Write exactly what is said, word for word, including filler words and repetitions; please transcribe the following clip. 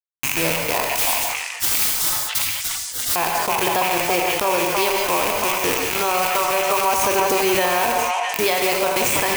completamente todo el tiempo, entonces no, no veo cómo hacer tu vida diaria con esta